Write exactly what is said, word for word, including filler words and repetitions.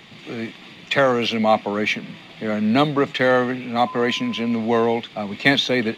the terrorism operation. There are a number of terrorism operations in the world. Uh, we can't say that